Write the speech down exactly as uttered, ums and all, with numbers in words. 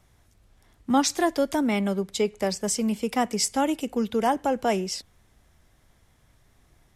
Mostra tota mena d'objectes de significat històric i cultural pel país.